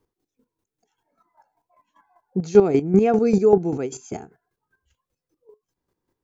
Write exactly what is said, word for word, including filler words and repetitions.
джой не выебывайся